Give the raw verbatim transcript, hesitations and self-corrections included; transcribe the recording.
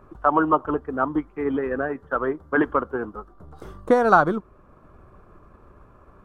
தமிழ் மக்களுக்கு நம்பிக்கை இல்லை என இச்சபை வெளிப்படுத்துகின்றது. கேரளாவில்